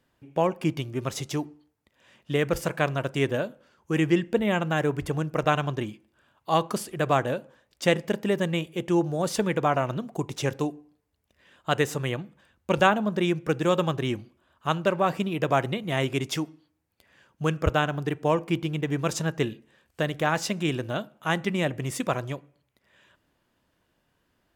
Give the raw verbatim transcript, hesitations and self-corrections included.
Paul Keating വിമർശിച്ചു. Labour സർക്കാർ നടത്തിയത് ഒരു വിൽപ്പനയാണെന്നാരോപിച്ച മുൻ പ്രധാനമന്ത്രി ആക്വസ് ഇടപാട് ചരിത്രത്തിലെ തന്നെ ഏറ്റവും മോശം ഇടപാടാണെന്നും കൂട്ടിച്ചേർത്തു. അതേസമയം പ്രധാനമന്ത്രിയും പ്രതിരോധ മന്ത്രിയും അന്തർവാഹിനി ഇടപാടിനെ ന്യായീകരിച്ചു. മുൻ പ്രധാനമന്ത്രി പോൾ കീറ്റിംഗിന്റെ വിമർശനത്തിൽ തനിക്ക് ആശങ്കയില്ലെന്ന് ആന്റണി അൽബനീസി പറഞ്ഞു.